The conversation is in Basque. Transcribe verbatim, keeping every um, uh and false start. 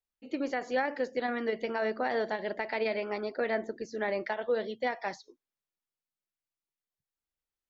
Biktimizazioa, kuestionamendu etengabekoa edota gertakariaren gaineko erantzukizunaren kargu egitea kasu.